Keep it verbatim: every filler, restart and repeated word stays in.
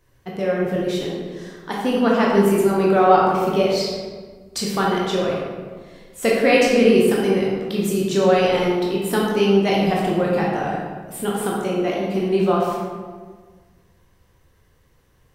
at their own volition. I think what happens is when we grow up, we forget to find that joy. So creativity is something that gives you joy, and it's something that you have to work at though. It's not something that you can live off